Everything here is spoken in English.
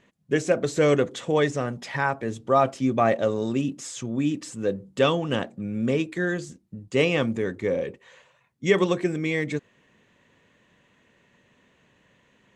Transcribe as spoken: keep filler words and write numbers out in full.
This episode of Toys on Tap is brought to you by Elite Sweets, the donut makers. Damn, they're good. You ever look in the mirror and just